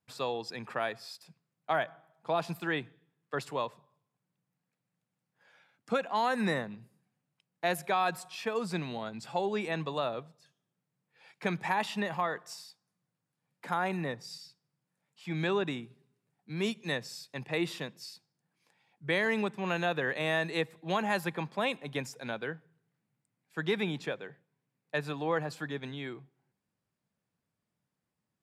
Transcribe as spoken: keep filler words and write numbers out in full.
souls in Christ. All right, Colossians three, verse twelve. Put on then, as God's chosen ones, holy and beloved, compassionate hearts, kindness, humility, meekness, and patience, bearing with one another, and if one has a complaint against another, forgiving each other, as the Lord has forgiven you.